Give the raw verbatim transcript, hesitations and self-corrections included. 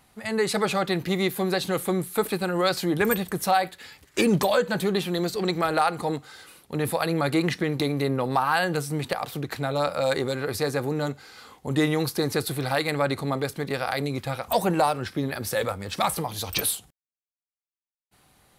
Am Ende, ich habe euch heute den P V fünf sechs null fünf fiftieth Anniversary Limited gezeigt. In Gold natürlich, und ihr müsst unbedingt mal in den Laden kommen und den vor allen Dingen mal gegenspielen gegen den normalen. Das ist nämlich der absolute Knaller. Äh, ihr werdet euch sehr, sehr wundern. Und den Jungs, denen es jetzt zu viel High-End war, die kommen am besten mit ihrer eigenen Gitarre auch in den Laden und spielen den Amp selber. Mir hat Spaß gemacht. Ich sage Tschüss.